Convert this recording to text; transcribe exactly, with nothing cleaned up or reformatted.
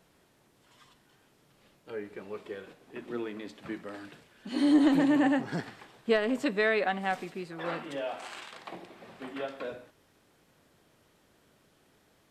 Oh, you can look at it. It really needs to be burned. Yeah, it's a very unhappy piece of wood. Yeah, but yet that